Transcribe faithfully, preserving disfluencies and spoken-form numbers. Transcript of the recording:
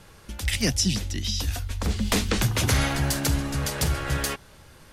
créativité.